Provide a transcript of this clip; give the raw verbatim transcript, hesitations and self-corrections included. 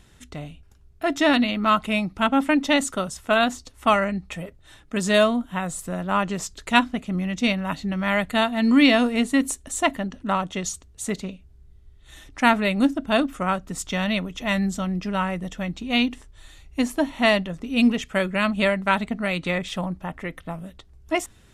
Day. A journey marking Papa Francesco's first foreign trip. Brazil has the largest Catholic community in Latin America, and Rio is its second largest city. Travelling with the Pope throughout this journey, which ends on July the twenty-eighth, is the head of the English programme here at Vatican Radio, Sean Patrick Lovett.